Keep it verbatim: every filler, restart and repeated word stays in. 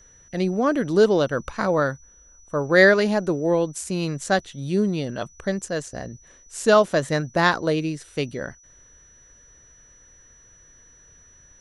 and he wondered little at her power, for rarely had the world seen such union of princess and sylph as in that lady's figure.